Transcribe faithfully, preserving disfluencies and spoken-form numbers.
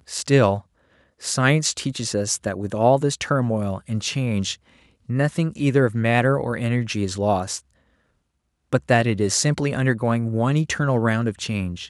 Still, science teaches us that with all this turmoil and change, nothing either of matter or energy is lost, but that it is simply undergoing one eternal round of change.